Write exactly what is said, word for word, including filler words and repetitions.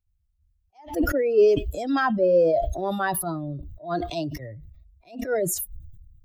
At the crib, in my bed, on my phone, on Anchor. Anchor is